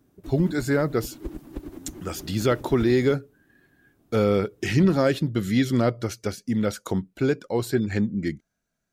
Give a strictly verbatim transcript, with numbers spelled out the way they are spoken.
Punkt ist ja, dass, dass dieser Kollege äh, hinreichend bewiesen hat, dass, dass ihm das komplett aus den Händen ging.